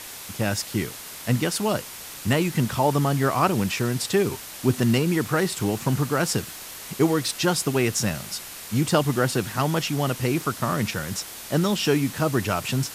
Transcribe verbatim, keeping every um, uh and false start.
Q. And guess what? Now you can call them on your auto insurance too with the Name Your Price tool from Progressive. It works just the way it sounds. You tell Progressive how much you want to pay for car insurance, and they'll show you coverage options